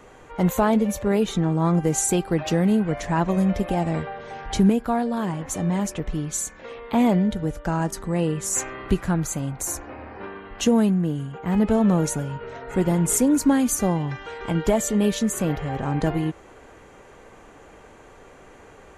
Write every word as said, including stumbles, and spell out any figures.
and find inspiration along this sacred journey we're traveling together to make our lives a masterpiece and, with God's grace, become saints. Join me, Annabelle Mosley, for Then Sings My Soul and Destination Sainthood on W.